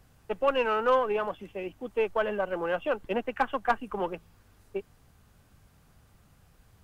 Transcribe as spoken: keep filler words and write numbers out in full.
se ponen o no, digamos, si se discute cuál es la remuneración. En este caso casi como que